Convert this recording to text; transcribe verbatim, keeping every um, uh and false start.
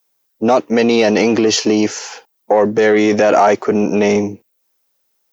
Not many an English leaf or berry that I couldn't name.